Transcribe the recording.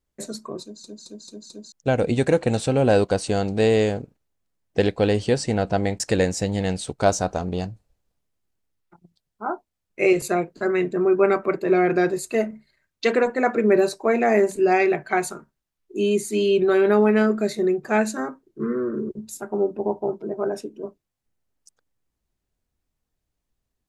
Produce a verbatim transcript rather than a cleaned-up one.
esas cosas. es- es- es- es- Claro, y yo creo que no solo la educación de, del colegio, sino también que le enseñen en su casa también. Ah, exactamente, muy buen aporte. La verdad es que yo creo que la primera escuela es la de la casa. Y si no hay una buena educación en casa, mm, está como un poco complejo la situación.